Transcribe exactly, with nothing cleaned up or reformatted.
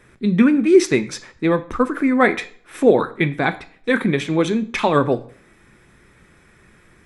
In doing these things, they were perfectly right, for, in fact, their condition was intolerable.